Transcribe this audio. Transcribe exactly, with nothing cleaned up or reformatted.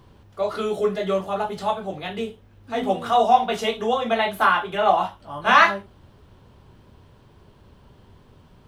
ก็คือคุณจะโยนความรับผิดชอบให้ผมงั้นดิให้ผมเข้าห้องไปเช็คดูว่ามีแมลงสาบอีกแล้วเหรอฮะ